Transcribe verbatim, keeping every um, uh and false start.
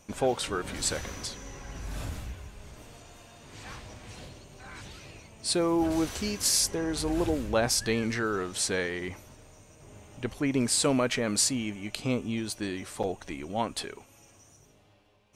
folks for a few seconds. So with Keats, there's a little less danger of, say, depleting so much M C that you can't use the folk that you want to.